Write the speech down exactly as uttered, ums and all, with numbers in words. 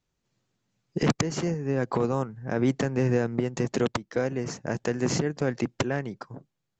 Especies de "Acodon" habitan desde ambientes tropicales hasta el desierto altiplánico.